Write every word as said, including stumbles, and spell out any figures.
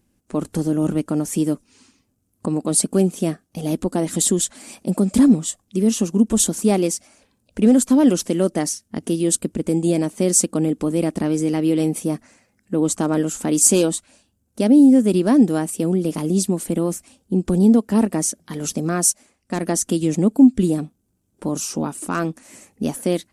por todo el orbe conocido. Como consecuencia, en la época de Jesús, encontramos diversos grupos sociales. Primero estaban los celotas, aquellos que pretendían hacerse con el poder a través de la violencia. Luego estaban los fariseos, que habían ido derivando hacia un legalismo feroz, imponiendo cargas a los demás, cargas que ellos no cumplían por su afán de hacer